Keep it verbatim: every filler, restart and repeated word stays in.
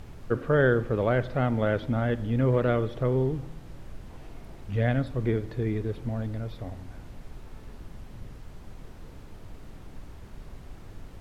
For prayer for the last time last night, you know what I was told? Janice will give it to you this morning in a song.